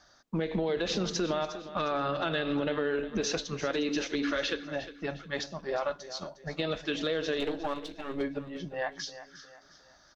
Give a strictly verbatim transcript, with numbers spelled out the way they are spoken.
make more additions to the map, uh, and then whenever the system's ready, you just refresh it and the, the information will be added. So again, if there's layers that you don't want, you can remove them using the X.